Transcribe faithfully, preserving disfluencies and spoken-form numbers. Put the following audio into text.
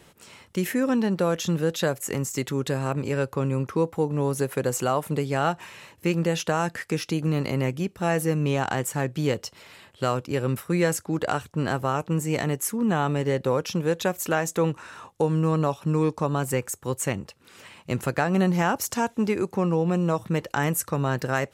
Die führenden deutschen Wirtschaftsinstitute haben ihre Konjunkturprognose für das laufende Jahr wegen der stark gestiegenen Energiepreise mehr als halbiert. Laut ihrem Frühjahrsgutachten erwarten sie eine Zunahme der deutschen Wirtschaftsleistung um nur noch null Komma sechs Prozent. Im vergangenen Herbst hatten die Ökonomen noch mit eins Komma drei